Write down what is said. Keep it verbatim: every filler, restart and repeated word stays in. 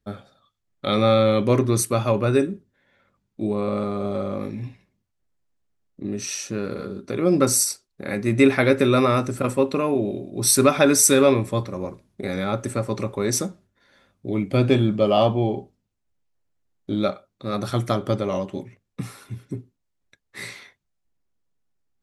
انا برضو سباحة وبدل، ومش تقريبا، بس يعني دي, دي الحاجات اللي انا قعدت فيها فترة، و... والسباحة لسه سايبها من فترة برضو، يعني قعدت فيها فترة كويسة. والبادل بلعبه. لا، انا دخلت على البادل على طول.